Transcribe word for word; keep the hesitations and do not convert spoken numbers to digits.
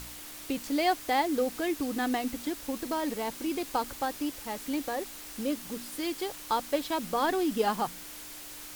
पिछले हफ्तै local tournament च फुटबाल रैफरी दे पक्खपाती फैसलें पर में गुस्से च आपे शा बाह्‌र होई गेआ हा।